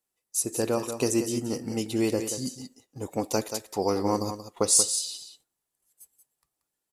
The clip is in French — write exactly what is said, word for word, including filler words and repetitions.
C'est alors qu'Azzedine Meguellatti le contacte pour rejoindre Poissy.